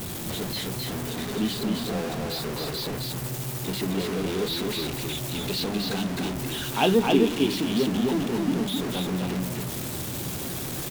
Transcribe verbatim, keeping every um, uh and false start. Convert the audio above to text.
Cristo que se desarrolló y que son santos, algo que sería muy compromiso.